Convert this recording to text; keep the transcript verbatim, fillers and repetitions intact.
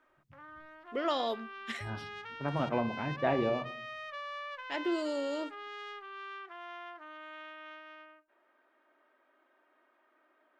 Belum. Nah, kenapa nggak kelompok aja, yo? Aduh.